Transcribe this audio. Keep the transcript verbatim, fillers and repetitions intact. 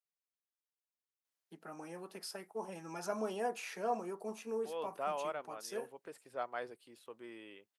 E pra amanhã eu vou ter que sair correndo. Mas amanhã eu te chamo e eu continuo esse Pô, papo da contigo, hora, pode mano. E ser? eu vou pesquisar mais aqui sobre